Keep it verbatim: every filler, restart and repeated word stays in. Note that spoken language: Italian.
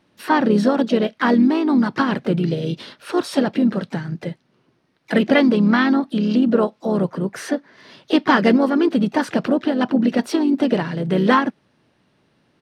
far risorgere almeno una parte di lei, forse la più importante. Riprende in mano il libro Horcrux e paga nuovamente di tasca propria la pubblicazione integrale dell'arte